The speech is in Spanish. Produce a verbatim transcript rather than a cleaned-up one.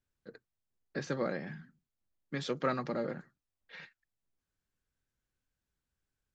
Este pareja. Mi soprano para ver.